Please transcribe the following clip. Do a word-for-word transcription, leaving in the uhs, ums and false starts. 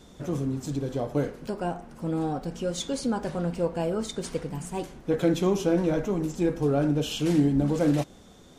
祝福你自己的教会。どうかこの時を祝し、またこの教会を祝してください。也恳求神，你来祝福你自己的仆人，你的使女，能够在你的